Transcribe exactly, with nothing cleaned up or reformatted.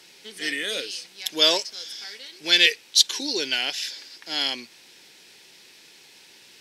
Is it, it is. Well, when it's cool enough, um,